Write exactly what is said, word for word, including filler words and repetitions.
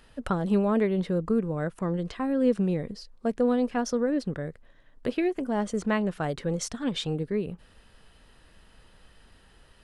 Thereupon he wandered into a boudoir formed entirely of mirrors, like the one in Castle Rosenberg, but here the glass is magnified to an astonishing degree.